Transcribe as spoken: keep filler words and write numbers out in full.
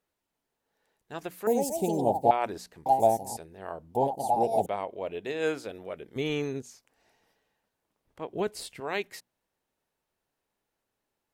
Now, the phrase kingdom of God is complex, and there are books written about what it is and what it means. But what strikes